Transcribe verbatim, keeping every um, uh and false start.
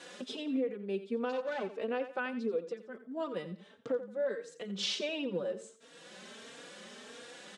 I came here to make you my wife, and I find you a different woman, perverse and shameless.